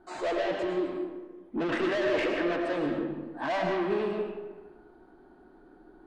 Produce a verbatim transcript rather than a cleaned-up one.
الصلاة من خلال حكمتين هذه